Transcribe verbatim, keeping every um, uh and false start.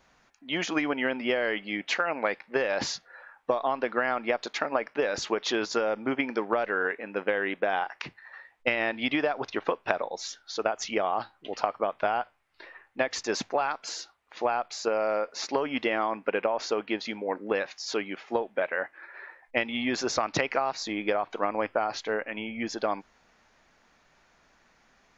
usually when you're in the air, you turn like this, but on the ground, you have to turn like this, which is uh, moving the rudder in the very back. And you do that with your foot pedals. So that's yaw. We'll talk about that. Next is flaps. Flaps uh, slow you down, but it also gives you more lift, so you float better. And you use this on takeoff, so you get off the runway faster, and you use it on